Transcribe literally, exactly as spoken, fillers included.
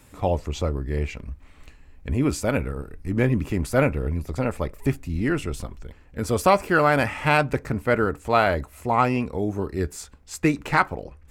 called for segregation. And he was senator. Then he became senator, and he was the senator for like fifty years or something. And so South Carolina had the Confederate flag flying over its state capital.